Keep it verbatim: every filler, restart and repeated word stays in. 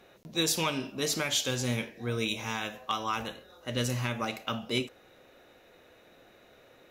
This one, this match doesn't really have a lot of, it doesn't have like a big